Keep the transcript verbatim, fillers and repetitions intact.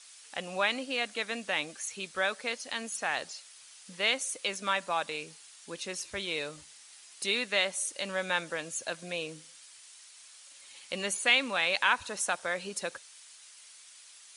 And when he had given thanks, he broke it and said, "This is my body, which is for you. Do this in remembrance of me." In the same way, after supper, he took